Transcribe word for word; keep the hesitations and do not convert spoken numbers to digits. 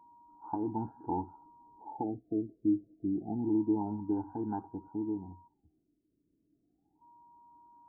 Reibungslos vollzieht sich die Eingliederung der Heimatvertriebenen.